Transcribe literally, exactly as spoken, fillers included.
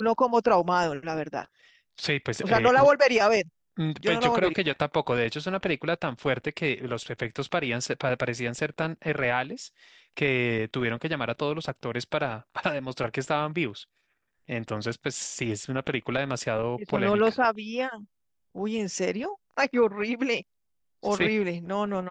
uno como traumado, la verdad. Sí, pues O sea, no eh, la volvería a ver. Mm, Yo Pues no la yo creo volvería. que yo tampoco. De hecho, es una película tan fuerte que los efectos parían se- pa- parecían ser tan eh, reales que tuvieron que llamar a todos los actores para, para demostrar que estaban vivos. Entonces, pues sí, es una película demasiado Eso no lo polémica. sabía. Uy, ¿en serio? Ay, horrible, Sí, horrible. No, no, no.